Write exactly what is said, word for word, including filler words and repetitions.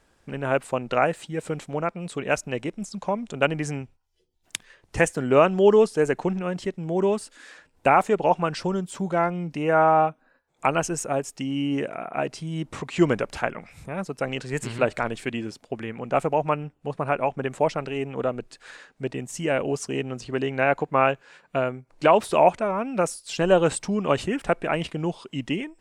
und innerhalb von drei, vier, fünf Monaten zu den ersten Ergebnissen kommt und dann in diesen Test-and-Learn-Modus, sehr, sehr kundenorientierten Modus. Dafür braucht man schon einen Zugang, der anders ist als die I T-Procurement-Abteilung. Ja, sozusagen, die interessiert sich mhm. vielleicht gar nicht für dieses Problem. Und dafür braucht man, muss man halt auch mit dem Vorstand reden oder mit, mit den C I Os reden und sich überlegen, naja, guck mal, ähm, glaubst du auch daran, dass schnelleres Tun euch hilft? Habt ihr eigentlich genug Ideen?